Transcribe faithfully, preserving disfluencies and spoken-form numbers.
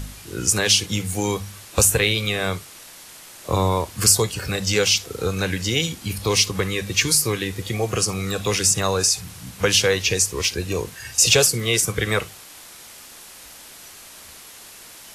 знаешь, и в построение э, высоких надежд на людей, и в то, чтобы они это чувствовали, и таким образом у меня тоже снялась большая часть того, что я делаю. Сейчас у меня есть, например,